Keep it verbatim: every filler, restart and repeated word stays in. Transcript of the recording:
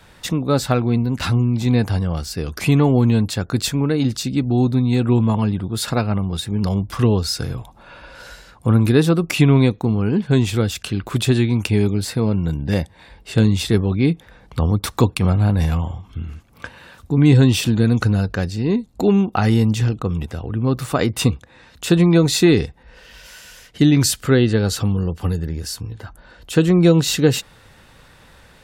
친구가 살고 있는 당진에 다녀왔어요. 귀농 오 년 차. 그 친구는 일찍이 모든 이의 로망을 이루고 살아가는 모습이 너무 부러웠어요. 오는 길에 저도 귀농의 꿈을 현실화시킬 구체적인 계획을 세웠는데 현실의 벽이 너무 두껍기만 하네요. 음. 꿈이 현실되는 그날까지 꿈 아이엔지 할 겁니다. 우리 모두 파이팅. 최준경 씨 힐링 스프레이 제가 선물로 보내드리겠습니다. 최준경 씨가